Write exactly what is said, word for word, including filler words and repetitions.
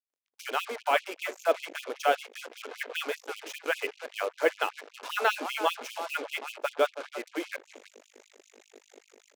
चुनावी पार्टी के सभी कर्मचारी दुर्घटना में सुरक्षित रहे। यह घटना थाना रीवा अंचल के अंतर्गत घटित हुई है।